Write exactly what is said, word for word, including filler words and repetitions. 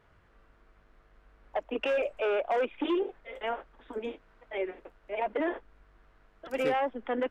Así que eh, hoy sí tenemos un día de brigadas están